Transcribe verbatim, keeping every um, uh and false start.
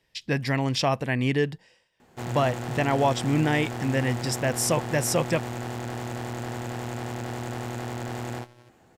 the adrenaline shot that I needed. But then I watched Moon Knight, and then it just that soaked that soaked up